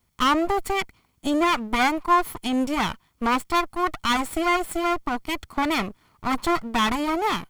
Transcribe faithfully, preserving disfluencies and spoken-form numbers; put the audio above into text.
ᱟᱢ ᱫᱚ ᱪᱮᱫ ᱤᱧᱟᱜ bank of India master code I C I C I pocket ᱠᱷᱚᱱᱮᱢ ᱚᱪᱚᱜ ᱫᱟᱲᱮᱭᱟᱹᱧᱟ?